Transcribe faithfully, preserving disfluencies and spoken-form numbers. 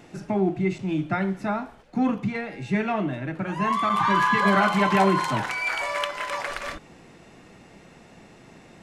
Zespołu pieśni i tańca Kurpie Zielone, reprezentant Polskiego Radia Białystok.